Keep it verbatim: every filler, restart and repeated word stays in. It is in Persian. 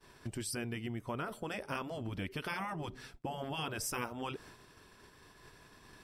توش زندگی میکنن خونه عمو بوده که قرار بود به عنوان سهم